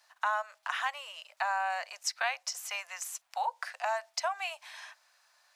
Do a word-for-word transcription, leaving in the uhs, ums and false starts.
Um, honey, uh, it's great to see this book. Uh, tell me,